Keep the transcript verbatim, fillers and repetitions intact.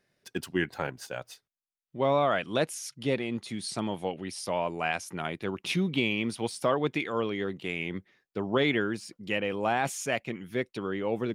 it's weird time stats. Well, all right, let's get into some of what we saw last night. There were two games. We'll start with the earlier game. The Raiders get a last-second victory over the